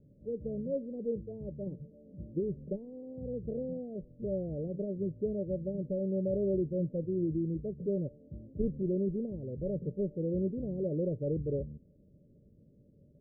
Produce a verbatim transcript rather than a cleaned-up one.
questa ennesima puntata di Star Trash, la trasmissione che vanta innumerevoli tentativi di imitazione, tutti venuti male, però se fossero venuti male allora sarebbero